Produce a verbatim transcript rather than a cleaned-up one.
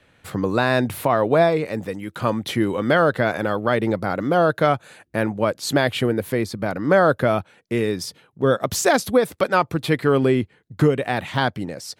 from a land far away, and then you come to America and are writing about America, and what smacks you in the face about America is we're obsessed with, but not particularly good at happiness.